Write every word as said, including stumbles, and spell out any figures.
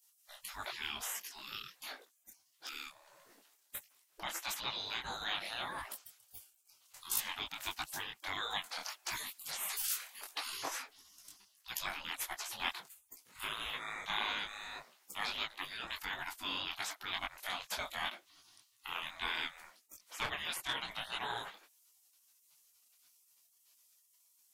Fantastic. What's this little level right here? So I need to take the free door into the tanks. Okay, that's what it's like. And, um, there's a balloon if I were to fall. I guess it probably wouldn't feel too good. And, um, so when you're starting to, you know,